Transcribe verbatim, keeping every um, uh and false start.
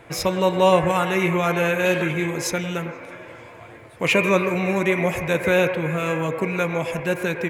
صلى الله عليه وعلى آله وسلم. وشر الأمور محدثاتها وكل محدثة